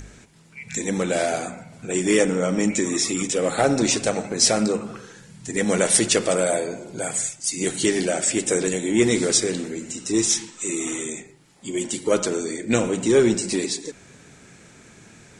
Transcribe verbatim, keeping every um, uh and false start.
tenemos la, la idea nuevamente de seguir trabajando y ya estamos pensando, tenemos la fecha para, la, si Dios quiere, la fiesta del año que viene, que va a ser el veintitrés eh, y veinticuatro de, no, veintidós y veintitrés.